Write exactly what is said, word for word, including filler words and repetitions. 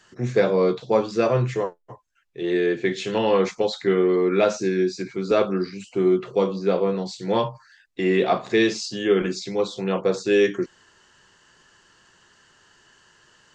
du coup, faire euh, trois visa runs, tu vois. Et effectivement, euh, je pense que là, c'est c'est faisable, juste euh, trois visa runs en six mois. Et après, si euh, les six mois se sont bien passés, que